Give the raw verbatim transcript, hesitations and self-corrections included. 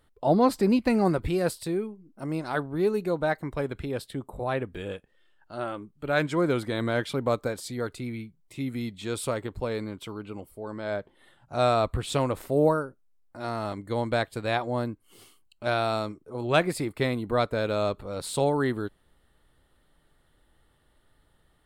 almost anything on the P S two. I mean, I really go back and play the P S two quite a bit. Um, but I enjoy those games. I actually bought that C R T V just so I could play in its original format. Uh, Persona four, um, going back to that one. Um, Legacy of Kain, you brought that up. Uh, Soul Reaver.